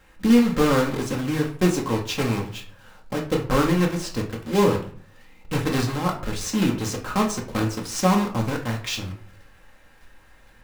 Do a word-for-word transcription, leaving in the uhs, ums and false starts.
Being burned is a mere physical change, like the burning of a stick of wood, if it is not perceived as a consequence of some other action.